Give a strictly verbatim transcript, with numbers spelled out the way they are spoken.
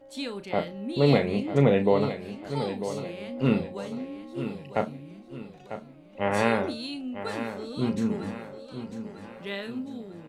ครับไม่เหมือนไม่เหมือนเรนโบว์นะไม่เหมือนเรนโบว์นะอืมอืมครับอืมครับอ่าอ่าอืมอืมอืม